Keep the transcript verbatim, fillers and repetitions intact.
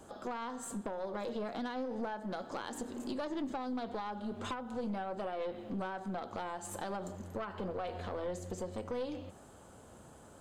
glass bowl right here, and I love milk glass. If you guys have been following my blog, you probably know that I love milk glass. I love black and white colors specifically.